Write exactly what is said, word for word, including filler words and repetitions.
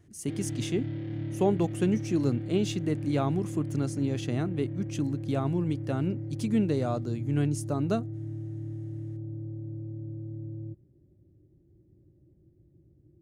sekiz kişi, son doksan üç yılın en şiddetli yağmur fırtınasını yaşayan ve üç yıllık yağmur miktarının iki günde yağdığı Yunanistan'da